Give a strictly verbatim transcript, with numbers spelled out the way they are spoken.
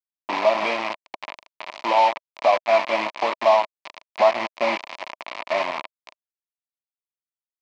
London, Slough, Southampton, Portsmouth, Barkington, and